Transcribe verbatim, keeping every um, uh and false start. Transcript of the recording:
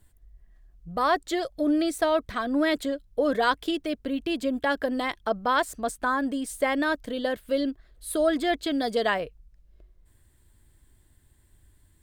बाद इच उन्नी सौ ठानुए च, ओह् राखी ते प्रीति जिंटा कन्नै अब्बास मस्तान दी सैना थ्रिलर फिल्म सोल्जर च नजर आए।